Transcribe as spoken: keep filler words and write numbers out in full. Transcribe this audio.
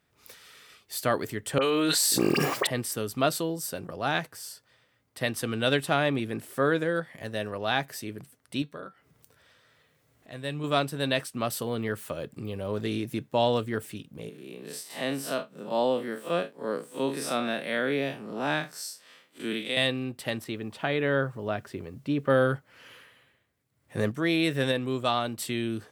Start with your toes, tense those muscles and relax. Tense them another time, even further, and then relax even deeper. And then move on to the next muscle in your foot, you know, the, the ball of your feet maybe. Just tense up the ball of your foot or focus on that area and relax. Do it again, tense even tighter, relax even deeper. And then breathe, and then move on to